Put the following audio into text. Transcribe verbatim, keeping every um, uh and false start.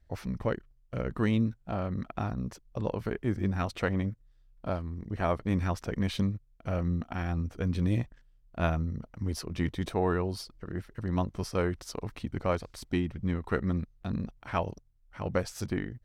often quite uh, green, um, and a lot of it is in-house training. Um, we have an in-house technician um, and engineer, um, and we sort of do tutorials every every month or so to sort of keep the guys up to speed with new equipment and how how best to do